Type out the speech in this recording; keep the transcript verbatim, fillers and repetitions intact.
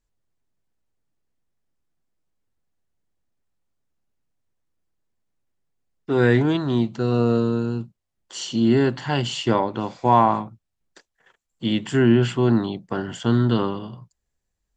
对，因为你的企业太小的话，以至于说你本身的